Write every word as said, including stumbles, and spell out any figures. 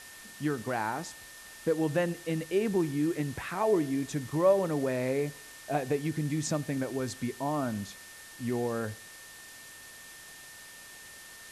your grasp that will then enable you, empower you to grow in a way uh, that you can do something that was beyond your